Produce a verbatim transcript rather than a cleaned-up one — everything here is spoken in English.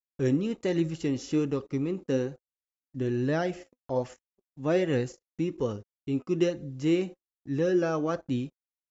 A new television show documented the life of various people, including Jah Lelawati,